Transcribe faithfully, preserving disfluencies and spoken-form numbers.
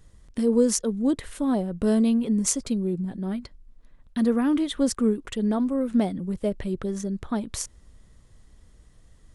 There was a wood fire burning in the sitting room that night, and around it was grouped a number of men with their papers and pipes.